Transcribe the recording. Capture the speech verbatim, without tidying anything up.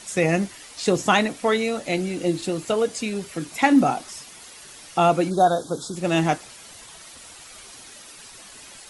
in. She'll sign it for you, and you and she'll sell it to you for ten bucks. Uh, but you gotta, but she's gonna have